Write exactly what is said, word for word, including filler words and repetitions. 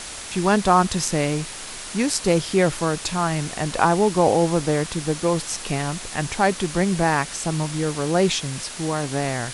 She went on to say, "You stay here for a time, and I will go over there to the ghosts' camp and try to bring back some of your relations who are there."